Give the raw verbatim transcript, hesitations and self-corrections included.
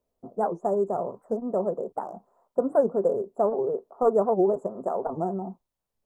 由細就 train 到佢哋打，咁所以佢哋就會開咗開好嘅成就咁樣咯。